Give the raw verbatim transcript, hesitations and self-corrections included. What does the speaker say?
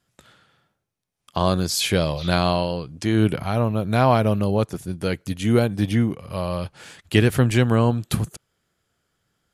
on his show. Now, dude, I don't know. Now I don't know what the th- like. Did you did you uh, get it from Jim Rome?